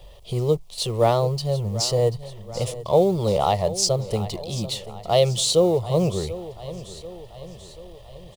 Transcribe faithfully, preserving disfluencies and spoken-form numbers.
He looked around him and said, "If only I had something to eat. I am so hungry."